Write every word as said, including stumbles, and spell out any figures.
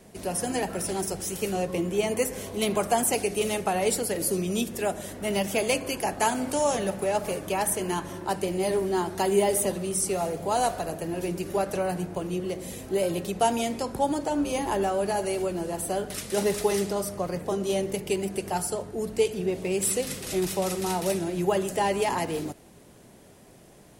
La situación de las personas oxígeno dependientes y la importancia que tienen para ellos el suministro de energía eléctrica, tanto en los cuidados que, que hacen a, a tener una calidad de servicio adecuada para tener veinticuatro horas disponible el equipamiento, como también a la hora de, bueno, de hacer los descuentos correspondientes que en este caso U T E y B P S en forma, bueno, igualitaria haremos.